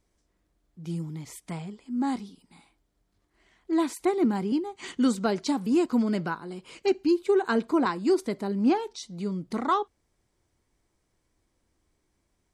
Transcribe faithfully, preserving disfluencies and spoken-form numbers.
di une stele marine. La stele marine lo sbalcià via come une bale e picciul al colaio stet al miec di un troppo